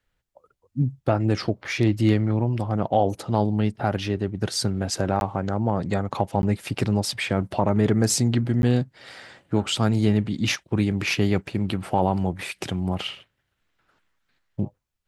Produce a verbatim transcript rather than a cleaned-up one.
Ben de çok bir şey diyemiyorum da hani altın almayı tercih edebilirsin mesela hani ama yani kafandaki fikir nasıl bir şey? Yani para erimesin gibi mi? Yoksa hani yeni bir iş kurayım bir şey yapayım gibi falan mı bir fikrim var?